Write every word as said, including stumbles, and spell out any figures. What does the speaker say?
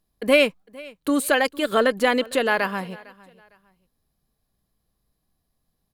دھے تو سڑک کی غلط جانب چلا رہا ہے۔